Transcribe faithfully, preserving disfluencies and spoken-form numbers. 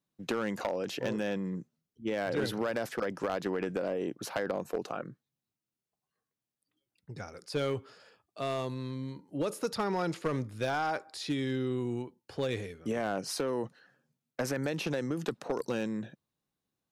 during college, well, and then yeah, it was right after I graduated that I was hired on full time. Got it. So, um, what's the timeline from that to Playhaven? Yeah. So, as I mentioned, I moved to Portland